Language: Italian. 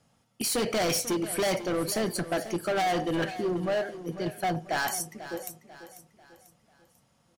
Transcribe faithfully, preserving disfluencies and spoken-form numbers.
I suoi testi riflettono un senso particolare dello humor e del fantastico.